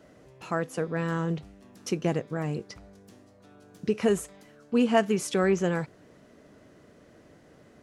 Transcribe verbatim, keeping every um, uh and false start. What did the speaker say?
parts around to get it right. Because we have these stories in our